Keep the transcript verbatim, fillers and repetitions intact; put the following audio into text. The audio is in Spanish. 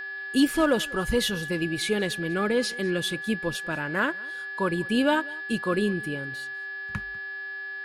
Hizo los procesos de divisiones menores en los equipos Paraná, Coritiba y Corinthians.